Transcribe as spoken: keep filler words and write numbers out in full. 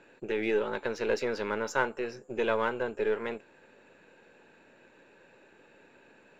debido a una cancelación semanas antes de la banda anteriormente.